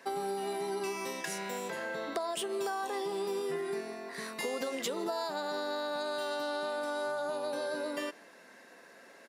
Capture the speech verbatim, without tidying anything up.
Бажымдары кудум жула